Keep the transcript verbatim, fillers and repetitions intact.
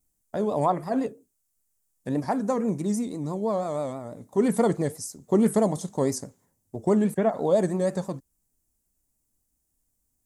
ايوه، هو على محل اللي محل الدوري الانجليزي ان هو كل الفرق بتنافس، كل الفرق ماتشات كويسه، وكل الفرق وارد ان هي تاخد.